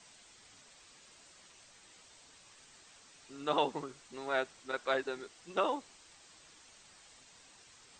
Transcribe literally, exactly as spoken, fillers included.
Não, não é, não é parte da minha. Não!